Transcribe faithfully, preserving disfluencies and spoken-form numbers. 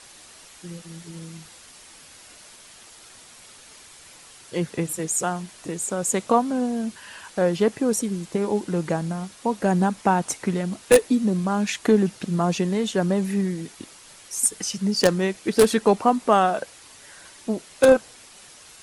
Mhm. Et, et c'est ça, c'est ça. C'est comme euh, euh, j'ai pu aussi visiter au- le Ghana. Au Ghana particulièrement, eux, ils ne mangent que le piment. Je n'ai jamais vu, je n'ai jamais, je, je comprends pas. Pour eux,